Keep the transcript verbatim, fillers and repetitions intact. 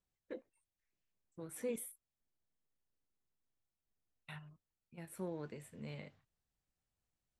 そう、スイス、いや、いやそうですね。